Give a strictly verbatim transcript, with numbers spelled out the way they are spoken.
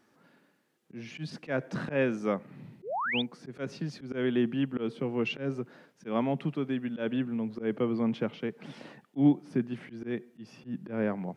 jusqu'à treize. Donc c'est facile si vous avez les Bibles sur vos chaises. C'est vraiment tout au début de la Bible, donc vous n'avez pas besoin de chercher. Ou c'est diffusé ici derrière moi.